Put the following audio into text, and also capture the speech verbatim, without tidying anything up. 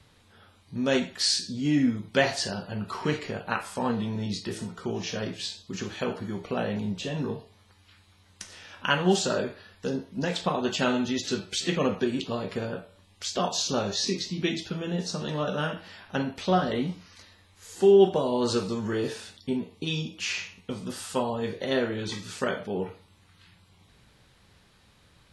makes you better and quicker at finding these different chord shapes, which will help with your playing in general. And also, the next part of the challenge is to stick on a beat, like a, start slow, sixty beats per minute, something like that, and play four bars of the riff in each of the five areas of the fretboard.